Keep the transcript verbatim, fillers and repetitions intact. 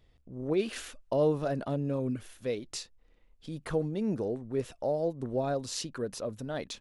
Waif of an unknown fate, he commingled with all the wild secrets of the night.